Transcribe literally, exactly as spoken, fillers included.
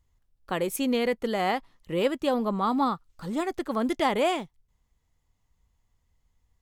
கடைசி நேரத்துல ரேவதி அவங்க மாமா கல்யாணத்துக்கு வந்துட்டாரே!